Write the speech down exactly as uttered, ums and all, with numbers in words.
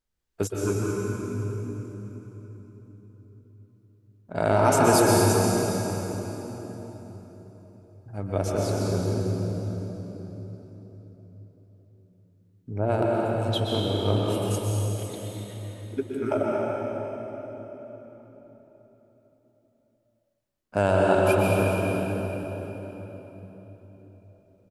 بس آه عسل اسود مثلا. بحب عسل اسود. لا شكرا غلط. آه لا مش موجود.